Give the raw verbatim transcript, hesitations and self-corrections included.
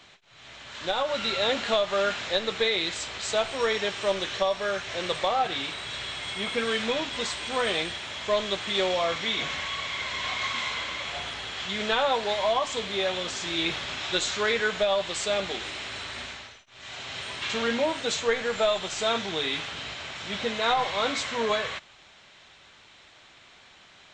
Now with the end cover and the base separated from the cover and the body, you can remove the spring from the P O R V. You now will also be able to see the Schrader valve assembly. To remove the Schrader valve assembly, you can now unscrew it